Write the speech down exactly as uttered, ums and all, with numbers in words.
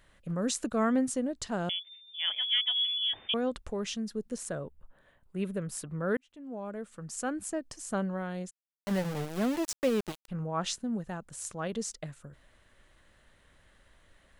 Immerse the garments in a tub. Boiled portions with the soap. Leave them submerged in water from sunset to sunrise, and then the youngest baby can wash them without the slightest effort.